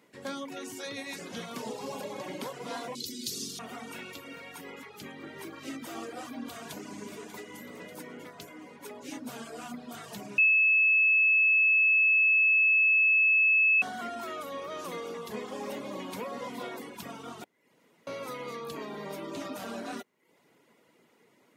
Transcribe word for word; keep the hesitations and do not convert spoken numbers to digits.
Help me say about you.